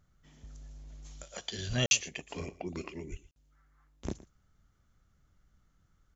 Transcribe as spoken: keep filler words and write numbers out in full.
А ты знаешь, что такое кубик рубик?